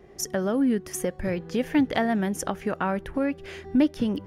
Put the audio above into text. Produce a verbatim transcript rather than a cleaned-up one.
allow you to separate different elements of your artwork, making